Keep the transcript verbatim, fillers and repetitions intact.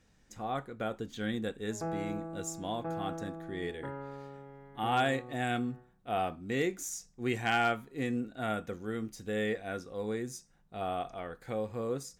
talk about the journey that is being a small content creator. I am uh, Migs. We have in uh, the room today, as always, uh, our co-host,